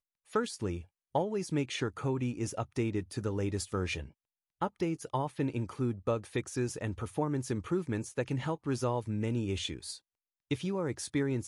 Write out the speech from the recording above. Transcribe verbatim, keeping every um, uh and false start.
Firstly, always make sure Kodi is updated to the latest version. Updates often include bug fixes and performance improvements that can help resolve many issues. If you are experiencing